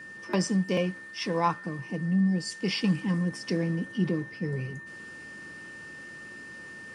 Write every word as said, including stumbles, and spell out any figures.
Present-day Shirako had numerous fishing hamlets during the Edo period.